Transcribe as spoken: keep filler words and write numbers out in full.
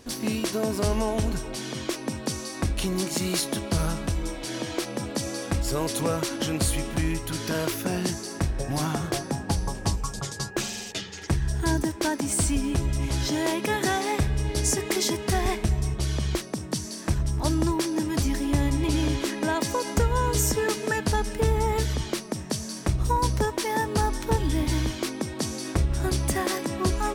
Je vis dans un monde qui n'existe pas. Sans toi, je ne suis plus tout à fait moi. À deux pas d'ici, j'ai égaré ce que j'étais. Mon nom ne me dit rien ni la photo sur mes papiers. On peut bien m'appeler un tel ou un